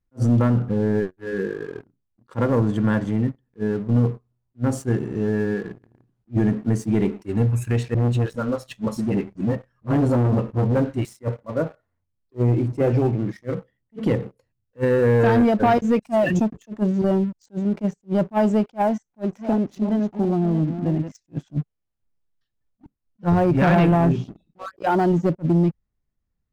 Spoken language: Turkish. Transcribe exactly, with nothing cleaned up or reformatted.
En azından e, e, karar alıcı mercinin e, bunu nasıl e, yönetmesi gerektiğini, bu süreçlerin içerisinden nasıl çıkması gerektiğini, aynı zamanda problem teşhisi yapmada e, ihtiyacı olduğunu düşünüyorum. Peki. E, Sen yapay zeka, e, çok çok özür dilerim, sözümü kestim. Yapay zeka politikanın içinde mi kullanılır demek istiyorsun? Daha iyi yani, kararlar, daha iyi analiz yapabilmek.